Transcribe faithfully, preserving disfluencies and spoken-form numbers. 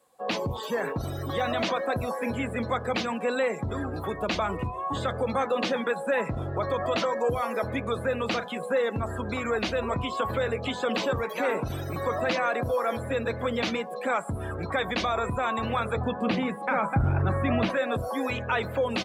Yeah, yani ampatagi usingizi mpaka mnyongele. Mvuta bangi, shakombaga untembeze. Watoto dogo wanga, pigo zenu za kizee. Mnasubiri wenzenu wakisha feli, kisha mshereke. Mko tayari bora msende kwenye midcast. Mkai vibarazani mwanze kutudiscuss. Na simu zenu sijui iPhone